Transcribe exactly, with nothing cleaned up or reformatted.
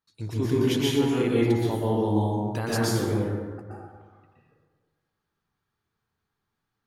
including children able to follow along, dance together.